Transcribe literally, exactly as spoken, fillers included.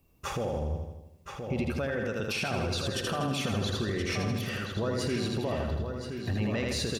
Paul. He declared that the chalice which comes from his creation was his blood, and he makes it